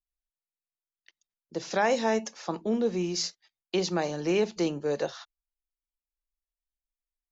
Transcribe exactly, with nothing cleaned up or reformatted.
De frijheid fan ûnderwiis is my in leaf ding wurdich.